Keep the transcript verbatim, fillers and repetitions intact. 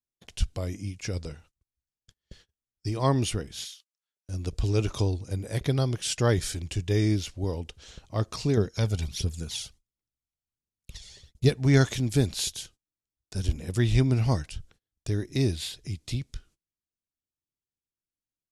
by each other. The arms race and the political and economic strife in today's world are clear evidence of this. Yet we are convinced that in every human heart there is a deep